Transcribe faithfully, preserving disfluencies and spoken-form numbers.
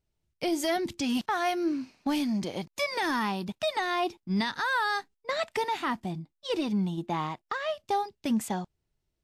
is empty. I'm winded. Denied. Denied. Nuh-uh. Not gonna happen. You didn't need that. I don't think so.